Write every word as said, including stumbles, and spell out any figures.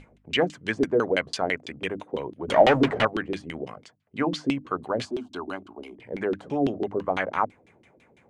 Just visit their website to get a quote with all the coverages you want. You'll see Progressive's direct rate, and their tool will provide options